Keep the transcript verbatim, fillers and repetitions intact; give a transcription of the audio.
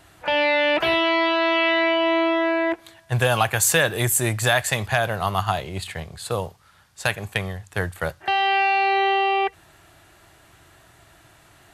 And then, like I said, it's the exact same pattern on the high E string. So second finger, third fret.